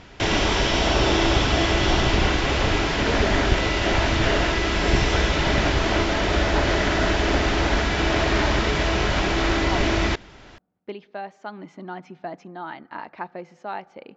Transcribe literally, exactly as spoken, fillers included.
Billy first sung this in nineteen thirty-nine at a Cafe Society,